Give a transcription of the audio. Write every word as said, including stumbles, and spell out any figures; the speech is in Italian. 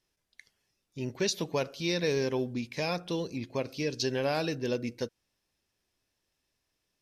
In questo quartiere era ubicato il quartier generale della dittatura.